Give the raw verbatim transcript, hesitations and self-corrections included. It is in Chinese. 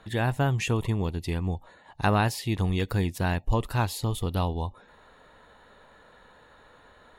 这 F M 收听我的节目， iOS 系统也可以在 Podcast 搜索到我。